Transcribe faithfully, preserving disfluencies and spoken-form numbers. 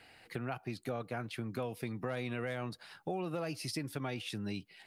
can wrap his gargantuan golfing brain around all of the latest information, the